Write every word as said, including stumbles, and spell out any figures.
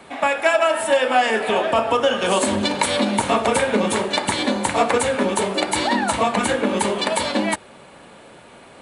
Acábase, maestro, pa' ponerle gozo, pa' ponerle gozo, pa' ponerle gozo, pa' ponerle gozo.